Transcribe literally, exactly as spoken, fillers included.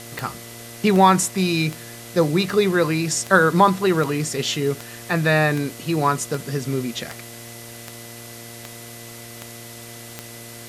come. He wants the the weekly release or monthly release issue, and then he wants the, his movie check.